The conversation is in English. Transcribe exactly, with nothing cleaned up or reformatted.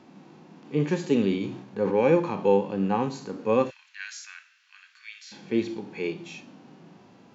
Interestingly the royal couple announced the birth of their son on the Queen's Facebook page